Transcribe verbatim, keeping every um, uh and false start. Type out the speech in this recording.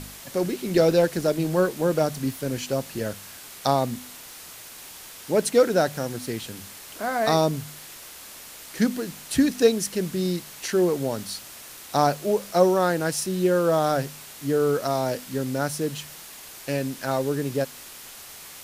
So we can go there because, I mean, we're, we're about to be finished up here. Um, let's go to that conversation. All right. Um, Cooper, two things can be true at once. Uh, Orion, I see your uh, your uh, your message, and uh, we're gonna get